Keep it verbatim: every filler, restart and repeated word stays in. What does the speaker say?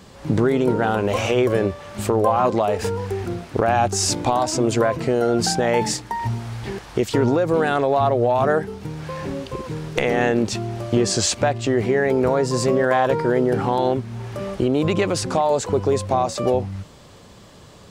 breeding ground and a haven for wildlife. Rats, possums, raccoons, snakes. If you live around a lot of water and you suspect you're hearing noises in your attic or in your home, you need to give us a call as quickly as possible.